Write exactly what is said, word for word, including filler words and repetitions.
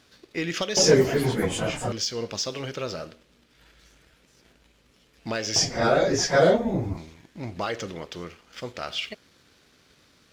Ele faleceu, infelizmente. Faleceu ano passado ou ano retrasado. Mas esse cara, esse cara é um, um baita de um ator. Fantástico.